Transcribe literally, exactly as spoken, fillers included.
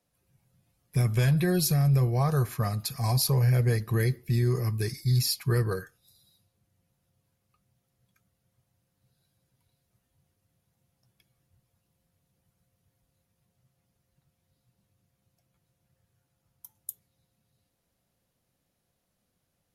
The vendors on the waterfront also have a great view of the East River.